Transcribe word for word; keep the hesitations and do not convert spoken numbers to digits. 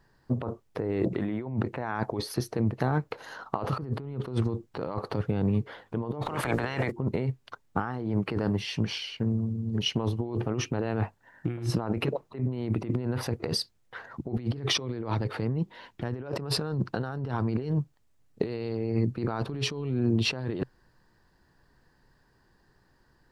تظبط اليوم بتاعك والسيستم بتاعك، اعتقد الدنيا بتظبط اكتر يعني. الموضوع كله في البدايه بيكون ايه، عايم كده، مش مش مش مظبوط، ملوش ملامح. بس امم. بعد كده بتبني بتبني لنفسك اسم، وبيجي لك شغل لوحدك، فاهمني؟ يعني دلوقتي مثلا انا عندي عميلين بيبعتوا لي شغل شهري